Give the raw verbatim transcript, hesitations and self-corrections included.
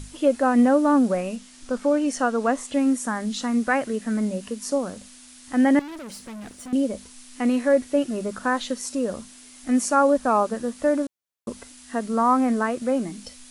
He had gone no long way before he saw the westering sun shine brightly from a naked sword, and then another sprang up to meet it, and he heard faintly the clash of steel, and saw withal that the third of the folk had long and light raiment.